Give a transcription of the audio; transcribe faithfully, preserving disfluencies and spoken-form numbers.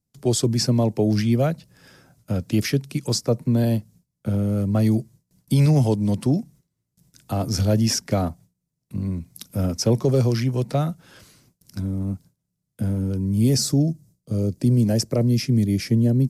spôsob by sa mal používať. Tie všetky ostatné majú inú hodnotu a z hľadiska celkového života nie sú tými najsprávnejšími riešeniami,